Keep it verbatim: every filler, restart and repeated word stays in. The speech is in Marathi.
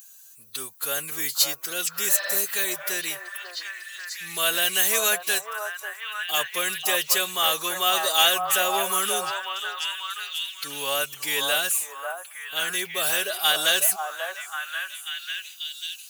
दुकान विचित्र दिसतंय काहीतरी. मला नाही वाटत आपण त्याच्या मागोमाग आत जावं म्हणून. तू आत गेलास आणि बाहेर आलास.